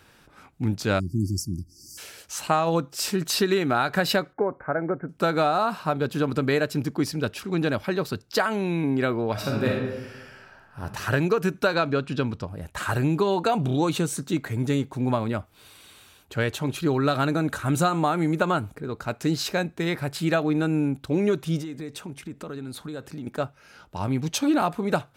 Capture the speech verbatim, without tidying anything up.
문자 보내셨습니다. 사오칠칠님 아카시아꽃 다른 거 듣다가 몇 주 전부터 매일 아침 듣고 있습니다. 출근 전에 활력소 짱이라고 하셨는데 아, 다른 거 듣다가 몇 주 전부터 야, 다른 거가 무엇이었을지 굉장히 궁금하군요. 저의 청취율이 올라가는 건 감사한 마음입니다만 그래도 같은 시간대에 같이 일하고 있는 동료 디제이들의 청취율이 떨어지는 소리가 들리니까 마음이 무척이나 아픕니다.